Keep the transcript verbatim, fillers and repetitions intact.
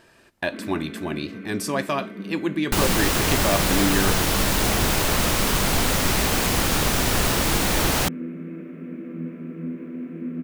at twenty twenty. And so I thought it would be appropriate to kick off the new year